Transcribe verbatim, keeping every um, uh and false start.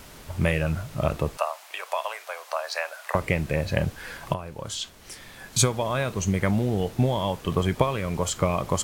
meidän ää, tota, jopa alintajuntaiseen rakenteeseen aivoissa. Se on vaan ajatus, mikä mua auttoi tosi paljon, koska, koska